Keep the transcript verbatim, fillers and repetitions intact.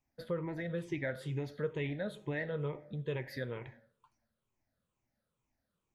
Formas de investigar si dos proteínas pueden o no interaccionar.